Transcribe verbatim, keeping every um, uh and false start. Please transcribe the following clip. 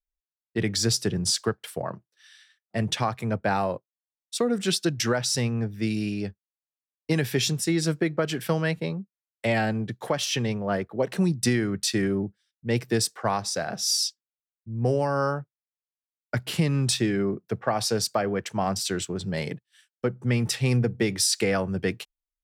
it existed in script form, and talking about sort of just addressing the inefficiencies of big budget filmmaking and questioning, like, what can we do to make this process more akin to the process by which Monsters was made, but maintain the big scale and the big